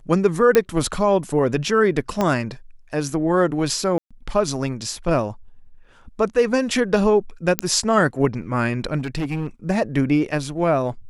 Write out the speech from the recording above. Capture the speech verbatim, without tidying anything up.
When the verdict was called for, the jury declined, as the word was so puzzling to spell. But they ventured to hope that the Snark wouldn't mind undertaking that duty as well.